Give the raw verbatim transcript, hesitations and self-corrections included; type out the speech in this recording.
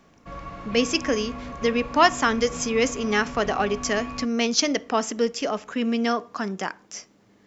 basically the report sounded serious enough for the auditor to mention the possibility of criminal conduct